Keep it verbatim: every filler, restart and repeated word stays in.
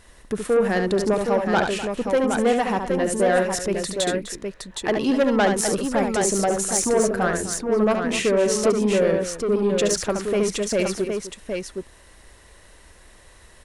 beforehand does not help much, for things never happen as they are expected to, and even months of practice amongst the smaller kinds will not ensure a steady nerve when you just come face to face with